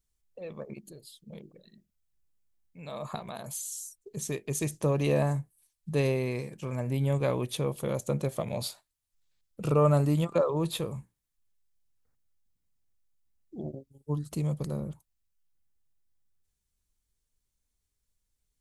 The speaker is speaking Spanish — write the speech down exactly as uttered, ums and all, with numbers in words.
El vaguito es muy bueno. No, jamás. Ese- esa historia de Ronaldinho Gaucho fue bastante famosa. Ronaldinho Gaucho. U- Última palabra.